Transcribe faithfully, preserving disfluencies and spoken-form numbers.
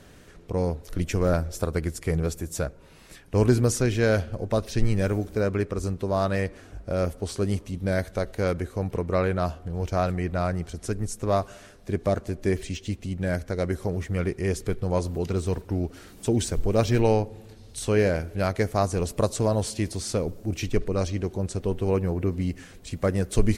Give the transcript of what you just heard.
pro klíčové strategické investice. Dohodli jsme se, že opatření NERVu, které byly prezentovány v posledních týdnech, tak bychom probrali na mimořádném jednání předsednictva tripartity v příštích týdnech, tak abychom už měli i zpětnou vazbu od rezortů, co už se podařilo, co je v nějaké fázi rozpracovanosti, co se určitě podaří do konce tohoto volebního období, případně co bychom